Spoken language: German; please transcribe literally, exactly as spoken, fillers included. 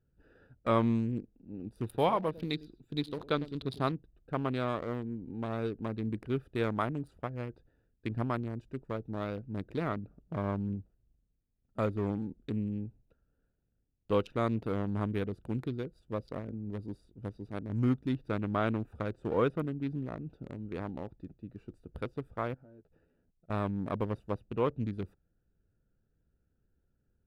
Ähm, zuvor aber finde ich's finde ich's doch ganz interessant, kann man ja, ähm, mal mal den Begriff der Meinungsfreiheit, den kann man ja 'n Stück weit mal mal klären. Ähm, also, in Deutschland, ähm, haben wir ja das Grundgesetz, was einen was es was es einem ermöglicht, seine Meinung frei zu äußern in diesem Land. Ähm, wir haben auch die die geschützte Pressefreiheit. Ähm, aber was was bedeuten diese